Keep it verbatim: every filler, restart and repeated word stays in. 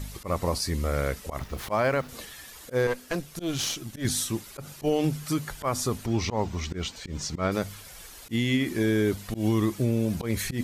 para a próxima quarta-feira. Uh, antes disso, a ponte que passa pelos jogos deste fim de semana e uh, por um Benfica